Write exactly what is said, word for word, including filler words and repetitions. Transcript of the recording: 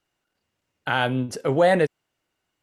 And awareness